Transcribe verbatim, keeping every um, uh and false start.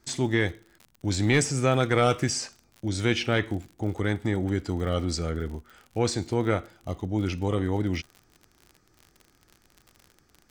usluge uz mjesec dana gratis, uz već najkonkurentnije uvjete u gradu Zagrebu. Osim toga, ako budeš boravio ovdje u